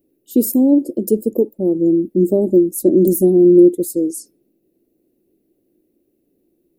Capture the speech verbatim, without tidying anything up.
She solved a difficult problem involving certain design matrices.